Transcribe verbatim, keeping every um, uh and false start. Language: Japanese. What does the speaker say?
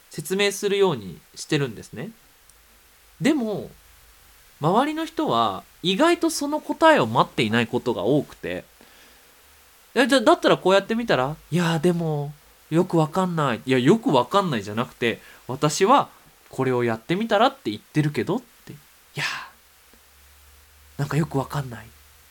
説明するようにしてるんですね。でも周りの人は意外とその答えを待っていないことが多くて、えじゃだったらこうやってみたら、いやでもよくわかんない、いやよくわかんないじゃなくて、私はこれをやってみたらって言ってるけどって、いやなんかよくわかんない、